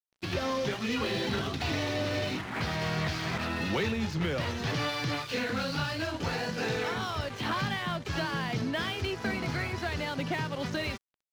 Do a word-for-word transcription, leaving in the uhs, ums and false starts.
W N O K. Whaley's Mill. Carolina weather. Oh, it's hot outside. ninety-three degrees right now in the capital city.